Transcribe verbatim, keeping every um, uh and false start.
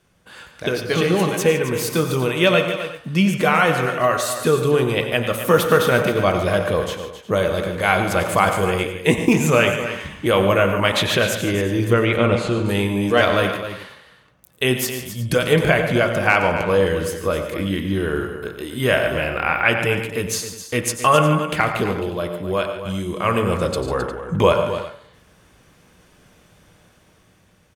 They're still doing it. Tatum is still doing it. Yeah, like these guys are, are still doing it, and the first person I think about is a head coach, right? Like a guy who's like five foot eight, and he's like, yo, whatever Mike Krzyzewski is. He's very unassuming. He's right. got like, it's the impact you have to have on players. Like you're, yeah, man. I think it's it's uncalculable. Like what you, I don't even know if that's a word, but.